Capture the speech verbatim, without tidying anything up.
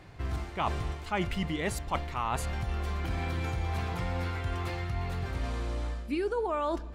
กับ Thai พี บี เอส Podcast View the world